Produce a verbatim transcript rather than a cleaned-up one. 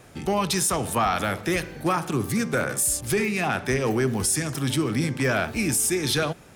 Pode salvar até quatro vidas. Venha até o Hemocentro de Olímpia e seja